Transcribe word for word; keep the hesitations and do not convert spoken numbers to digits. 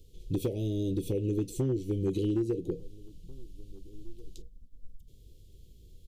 de faire un, de faire une levée de fonds où je vais me griller les ailes, quoi.